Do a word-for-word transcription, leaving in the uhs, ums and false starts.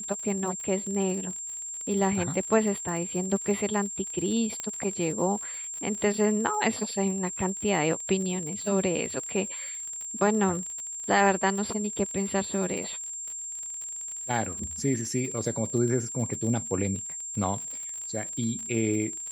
que no, que es negro. Y la Ajá. gente pues está diciendo que es el anticristo que llegó. Entonces, no, eso sí, hay una cantidad de opiniones sobre eso que, bueno, la verdad no sé ni qué pensar sobre eso. Claro, sí, sí, sí. O sea, como tú dices, es como que tuvo una polémica, ¿no? O sea, y eh,